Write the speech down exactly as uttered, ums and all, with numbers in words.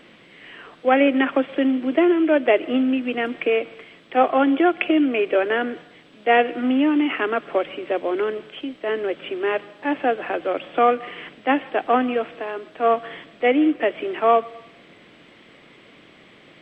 ولی نخستین بودنم را در این میبینم که تا آنجا که میدانم در میان همه پارسی زبانان چی زن و چی مرد پس از هزار سال دست آن یافتم تا در این پسینها